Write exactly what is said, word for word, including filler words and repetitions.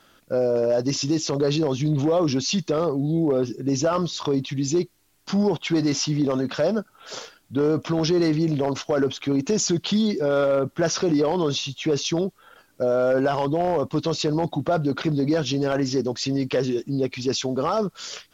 euh, a décidé de s'engager dans une voie où, je cite, hein, où euh, les armes seraient utilisées pour tuer des civils en Ukraine, de plonger les villes dans le froid et l'obscurité, ce qui euh, placerait l'Iran dans une situation euh, la rendant potentiellement coupable de crimes de guerre généralisés. Donc c'est une, une accusation grave